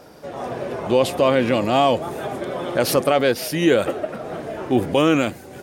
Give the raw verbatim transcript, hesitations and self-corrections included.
do Hospital Regional, essa travessia urbana